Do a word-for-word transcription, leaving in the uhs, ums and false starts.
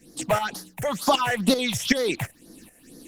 spot for five days straight.